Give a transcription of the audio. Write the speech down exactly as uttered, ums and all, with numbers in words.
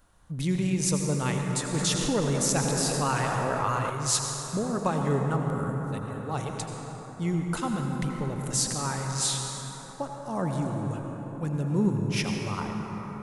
Beauties of the night, which poorly satisfy our eyes, more by your number than your light, you common people of the skies, what are you when the moon shall rise?